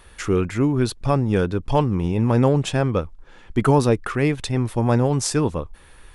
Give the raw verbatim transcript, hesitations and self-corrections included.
Shrill drew his poniard upon me in mine own chamber, because I craved him for mine own silver.